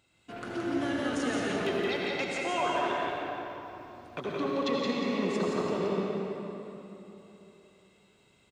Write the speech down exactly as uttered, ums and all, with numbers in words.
अगर तुम मुझे